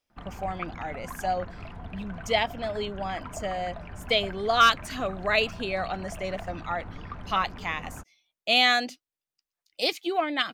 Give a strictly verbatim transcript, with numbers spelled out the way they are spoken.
performing artist. So you definitely want to stay locked right here on the State of Femme Art podcast. And if you are not